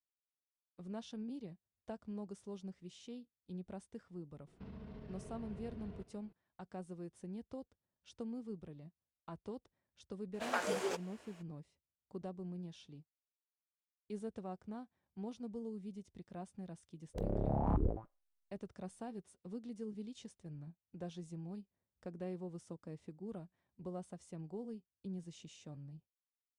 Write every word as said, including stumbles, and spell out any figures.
В нашем мире так много сложных вещей и непростых выборов, но самым верным путем оказывается не тот, что мы выбрали, а тот, что выбираем вновь и вновь, куда бы мы ни шли. Из этого окна можно было увидеть прекрасный раскидистый клен. Этот красавец выглядел величественно, даже зимой, когда его высокая фигура была совсем голой и незащищенной.